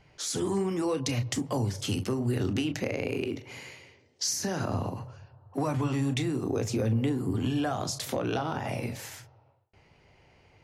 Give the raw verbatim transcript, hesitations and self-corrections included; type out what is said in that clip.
Soon your debt to Oathkeeper will be paid. So, what will you do with your new lust for life?